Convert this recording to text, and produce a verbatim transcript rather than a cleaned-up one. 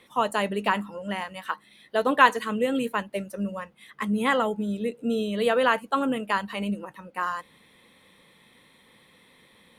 พอใจบริการของโรงแรมเนี่ยค่ะเราต้องการจะทำเรื่องรีฟันเต็มจำนวนอันนี้เรามีมีระยะเวลาที่ต้องดำเนินการภายในหนึ่งวันทำการ